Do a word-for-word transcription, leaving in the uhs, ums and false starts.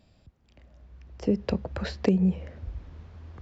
цветок пустыни